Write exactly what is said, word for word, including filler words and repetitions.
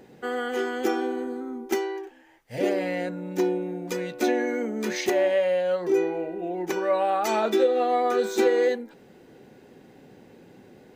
and we two shall rule, brothers in